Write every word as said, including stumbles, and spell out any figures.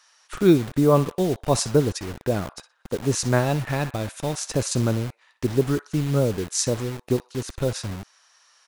proved beyond all possibility of doubt that this man had by false testimony deliberately murdered several guiltless persons.